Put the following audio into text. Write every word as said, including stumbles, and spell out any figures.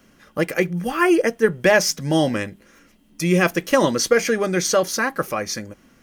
Like, I, why at their best moment do you have to kill them, especially when they're self-sacrificing?